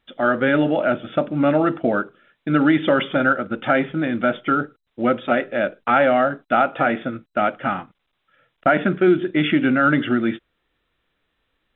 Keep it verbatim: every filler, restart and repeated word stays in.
are available as a supplemental report in the Resource Center of the Tyson Investor website at I R dot tyson dot com. Tyson Foods issued an earnings release